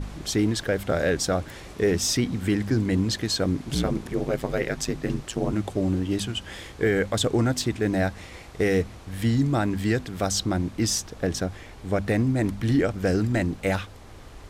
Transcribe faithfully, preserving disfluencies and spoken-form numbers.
sceneskrifter, altså øh, se hvilket menneske, som, som jo refererer til den tornekronede Jesus. Øh, og så undertitlen er øh, Wie man wird, was man ist, altså hvordan man bliver, hvad man er.